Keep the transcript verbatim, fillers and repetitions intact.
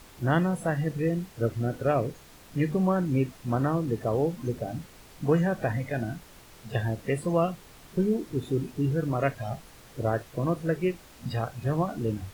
नाना साहेब रेन रघुनाथ राव ᱧᱩᱛᱩᱢᱟᱱ ᱢᱤᱫ ᱢᱟᱱᱟᱣ ᱞᱮᱠᱟᱣ ᱞᱮᱠᱟᱱ ᱵᱚᱭᱦᱟ ᱛᱟᱦᱮᱸ ᱠᱟᱱᱟ, ᱡᱟᱦᱟᱸᱭ ᱯᱮᱥᱳᱣᱟ ᱦᱩᱭᱩᱜ ᱩᱥᱩᱞ ᱩᱭᱦᱟᱹᱨ ᱢᱟᱨᱟᱴᱷᱟ ᱨᱟᱡᱽ ᱯᱚᱱᱚᱛ ᱞᱟᱹᱜᱤᱫ ᱡᱷᱟᱜ ᱡᱷᱟᱣᱟᱜ ᱞᱮᱱᱟ।